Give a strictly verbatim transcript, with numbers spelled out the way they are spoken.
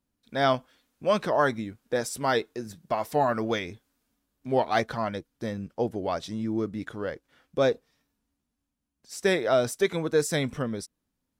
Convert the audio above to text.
Now, one could argue that Smite is by far and away more iconic than Overwatch, and you would be correct. But stay uh, sticking with that same premise,